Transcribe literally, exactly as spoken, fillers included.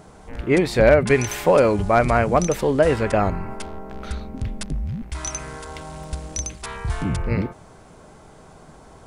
You, sir, have been foiled by my wonderful laser gun. Hmm.